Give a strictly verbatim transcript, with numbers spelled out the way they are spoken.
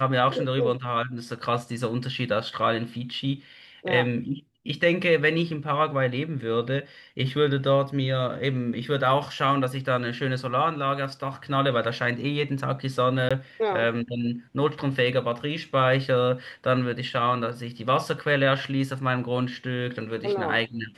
haben wir auch schon darüber unterhalten, das ist so krass, dieser Unterschied Australien, Fidschi. Ja, Ähm, ich, ich denke, wenn ich in Paraguay leben würde, ich würde dort mir eben, ich würde auch schauen, dass ich da eine schöne Solaranlage aufs Dach knalle, weil da scheint eh jeden Tag die Sonne, ja, ähm, dann notstromfähiger Batteriespeicher, dann würde ich schauen, dass ich die Wasserquelle erschließe auf meinem Grundstück, dann würde ich eine genau. eigene